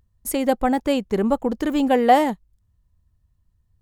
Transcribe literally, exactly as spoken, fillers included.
செய்த பணத்தை திரும்ப குடுத்துருவீங்கள்ல?